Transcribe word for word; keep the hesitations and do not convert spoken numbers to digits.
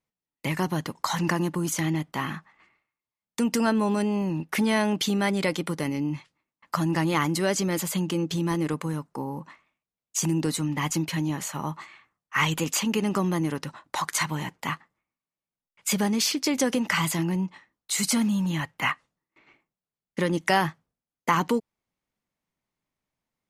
내가 봐도 건강해 보이지 않았다. 뚱뚱한 몸은 그냥 비만이라기보다는 건강이 안 좋아지면서 생긴 비만으로 보였고 지능도 좀 낮은 편이어서 아이들 챙기는 것만으로도 벅차 보였다. 집안의 실질적인 가장은 주전인이었다. 그러니까 나보고